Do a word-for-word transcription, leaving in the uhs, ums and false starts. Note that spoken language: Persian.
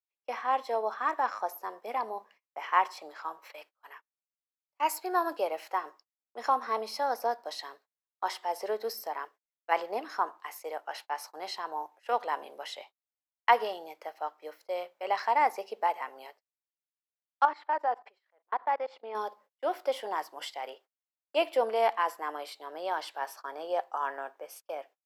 که هر جا و هر وقت خواستم برم و به هر چی میخوام فکر کنم. تصمیممو گرفتم. میخوام همیشه آزاد باشم. آشپزی رو دوست دارم ولی نمیخوام اسیر آشپزخونه شم و شغلم این باشه. اگه این اتفاق بیفته بالاخره از یکی بدم میاد. آشپز از پیش خدمت بدش میاد، جفتشون از مشتری. یک جمله از نمایشنامه آشپزخانه آرنولد بسکر